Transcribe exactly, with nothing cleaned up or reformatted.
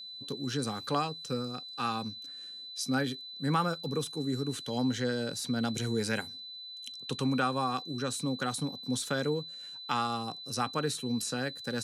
To už je základ a snaž... my máme obrovskou výhodu v tom, že jsme na břehu jezera. To tomu dává úžasnou, krásnou atmosféru a západy slunce, které